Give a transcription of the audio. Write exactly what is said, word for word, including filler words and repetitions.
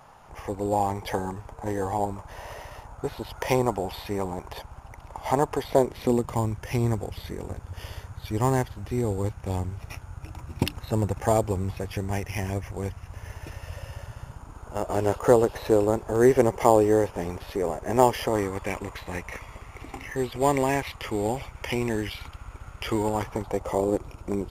for the long term of your home. This is paintable sealant, one hundred percent silicone paintable sealant, so you don't have to deal with um, some of the problems that you might have with uh, an acrylic sealant or even a polyurethane sealant, and I'll show you what that looks like. Here's one last tool, painter's tool I think they call it, and